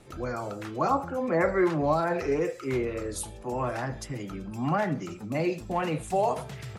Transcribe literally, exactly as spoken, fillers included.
Well, welcome everyone. It is, boy, I tell you, Monday, May twenty-fourth,